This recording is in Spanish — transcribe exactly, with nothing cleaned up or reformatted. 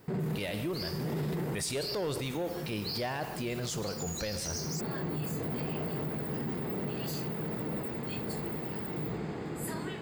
que ayunan. De cierto os digo que ya tienen su recompensa.